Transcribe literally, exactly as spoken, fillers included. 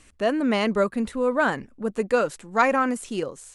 Then the man broke into a run, with the ghost right on his heels.